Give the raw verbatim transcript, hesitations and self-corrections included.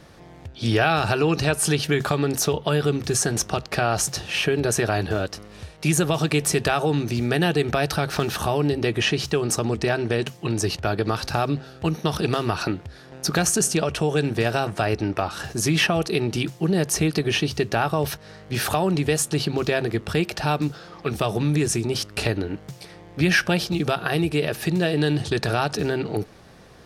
Ja, hallo und herzlich willkommen zu eurem Dissens-Podcast. Schön, dass ihr reinhört. Diese Woche geht es hier darum, wie Männer den Beitrag von Frauen in der Geschichte unserer modernen Welt unsichtbar gemacht haben und noch immer machen. Zu Gast ist die Autorin Vera Weidenbach. Sie schaut in die unerzählte Geschichte darauf, wie Frauen die westliche Moderne geprägt haben und warum wir sie nicht kennen. Wir sprechen über einige ErfinderInnen, LiteratInnen und